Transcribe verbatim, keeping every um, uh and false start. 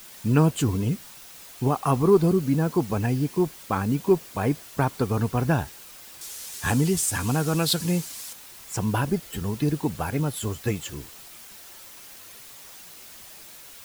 नचुहुने वा अवरोधहरू बिनाको बनाइएको पानीको पाइप प्राप्त गर्नुपर्दा हामीले सामना गर्न सक्ने सम्भावित चुनौतीहरूको बारेमा सोच्दैछु।